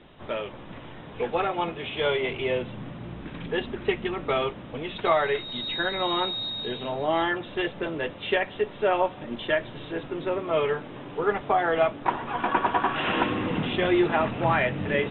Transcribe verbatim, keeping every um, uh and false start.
boat. But what I wanted to show you is this particular boat, when you start it, you turn it on, there's an alarm system that checks itself and checks the systems of the motor. We're going to fire it up and show you how quiet today's